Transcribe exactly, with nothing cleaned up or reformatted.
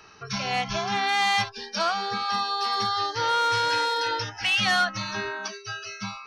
forget it. Oh, be honest.